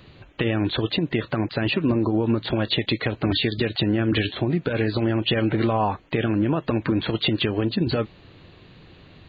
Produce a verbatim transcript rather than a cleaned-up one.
Tayang Tsochin Tichtang Tsanshur Nanga Wama Tsonga Chetri Kartang Shirjar Chin Yamjir Tsongli Ba Raison Yang Cherndagla, Terang Nima Tangpun Tsochin Che Wanjin Zag.